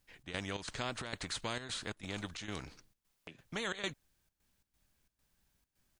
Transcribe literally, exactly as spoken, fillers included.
Daniel's contract expires at the end of June. Mayor Ed